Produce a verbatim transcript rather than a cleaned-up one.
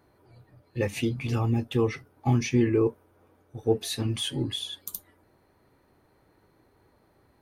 La fille du dramaturge Angelo Robson Souls.